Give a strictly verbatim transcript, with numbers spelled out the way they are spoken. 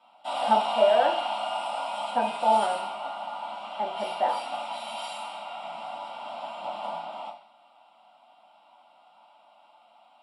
compare, conform, and confess.